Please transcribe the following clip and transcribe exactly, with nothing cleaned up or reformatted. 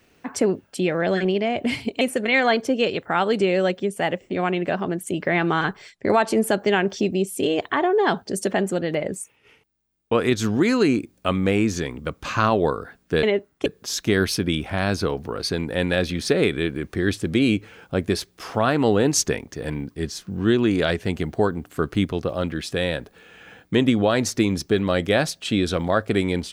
to, do you really need it? It's an airline ticket. You probably do. Like you said, if you're wanting to go home and see grandma, if you're watching something on Q V C, I don't know. Just depends what it is. Well, it's really amazing the power that, it, that scarcity has over us. And and as you say, it, it appears to be like this primal instinct. And it's really, I think, important for people to understand. Mindy Weinstein's been my guest. She is a marketing